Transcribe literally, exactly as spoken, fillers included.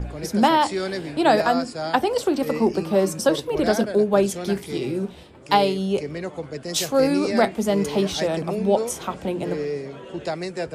it's met, you know, and I think it's really difficult because social media doesn't always give you a true representation of what's happening in the